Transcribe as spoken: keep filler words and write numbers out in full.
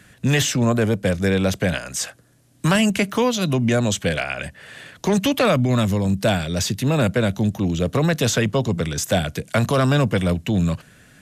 Nessuno deve perdere la speranza. Ma in che cosa dobbiamo sperare? Con tutta la buona volontà, la settimana appena conclusa promette assai poco per l'estate, ancora meno per l'autunno.